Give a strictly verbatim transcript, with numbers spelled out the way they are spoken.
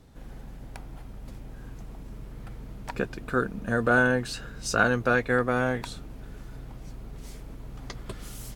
Got the curtain airbags, side impact airbags.